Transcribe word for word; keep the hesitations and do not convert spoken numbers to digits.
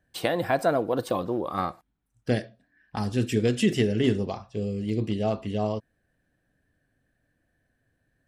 钱你还站在我的角度啊。对啊，就举个具体的例子吧，就一个比较比较